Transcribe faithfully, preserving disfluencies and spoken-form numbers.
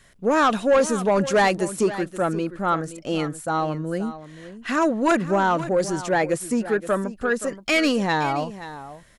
"Wild horses won't drag the secret from me," promised Anne solemnly. "How would wild horses drag a secret from a person anyhow?"